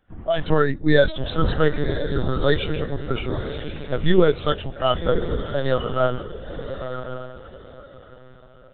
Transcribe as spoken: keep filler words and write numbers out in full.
Line three, we ask you participate in your relationship officially. Have you had sexual contact with any other men?